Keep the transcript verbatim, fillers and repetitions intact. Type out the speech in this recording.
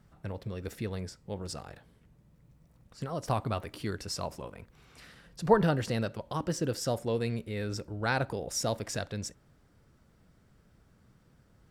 then ultimately the feelings will reside. So now let's talk about the cure to self-loathing. It's important to understand that the opposite of self-loathing is radical self-acceptance.